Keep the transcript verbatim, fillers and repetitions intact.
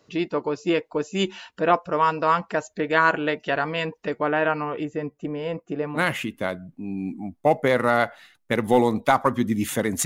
così e così, però provando anche a spiegarle chiaramente quali erano i sentimenti, le emozioni. Nascita, un po' per, per volontà proprio di differenziare